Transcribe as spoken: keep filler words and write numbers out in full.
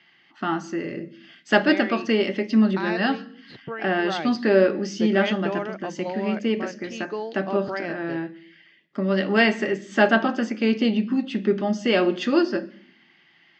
Enfin, c'est ça peut Mary, t'apporter effectivement du bonheur. Island Spring Heu, je pense Rice, the qu'aussi l'argent, bah, granddaughter t'apporte la of Laura sécurité parce que ça Monteagle of t'apporte, Brandon. heu, comment dire? Ouais, ça ça t'apporte la sécurité, du coup, tu peux penser à autre chose